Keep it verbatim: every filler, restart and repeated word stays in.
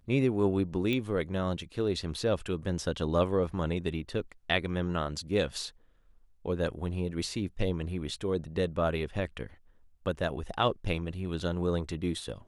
Neither will we believe or acknowledge Achilles himself to have been such a lover of money that he took Agamemnon's gifts, or that when he had received payment he restored the dead body of Hector, but that without payment he was unwilling to do so.